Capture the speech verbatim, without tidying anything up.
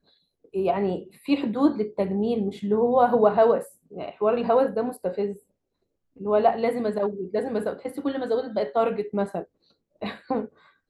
يعني في حدود للتجميل، مش اللي هو هو هوس. يعني حوار الهوس ده مستفز، اللي هو لا لازم ازود لازم ازود، تحسي كل ما زودت بقت تارجت مثلا.